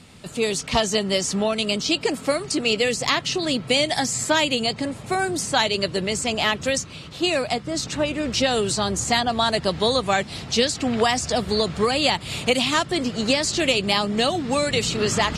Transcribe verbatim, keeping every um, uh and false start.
Fear's cousin this morning, and she confirmed to me there's actually been a sighting, a confirmed sighting of the missing actress here at this Trader Joe's on Santa Monica Boulevard, just west of La Brea. It happened yesterday. Now, no word if she was actually